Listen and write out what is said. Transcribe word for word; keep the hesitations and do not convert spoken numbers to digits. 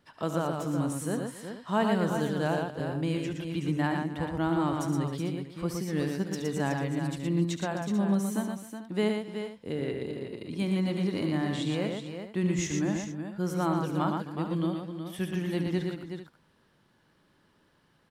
azaltılması, halihazırda mevcut bilinen toprağın altındaki fosil yakıt rezervlerinin hiçbirinin çıkartılmaması ve e, yenilenebilir enerjiye dönüşümü hızlandırmak ve bunu sürdürülebilir